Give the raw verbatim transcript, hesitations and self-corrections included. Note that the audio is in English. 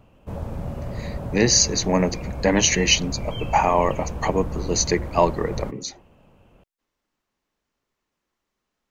This is one of the demonstrations of the power of probabilistic algorithms.